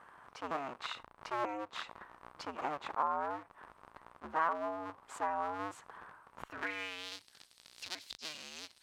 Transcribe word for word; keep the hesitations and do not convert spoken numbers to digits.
T H, T H, T H R, vowel sounds, three, thrifty,